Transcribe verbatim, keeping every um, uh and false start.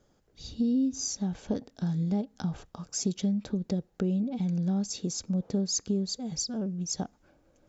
he suffered A lack of oxygen to the brain and lost his motor skills as A result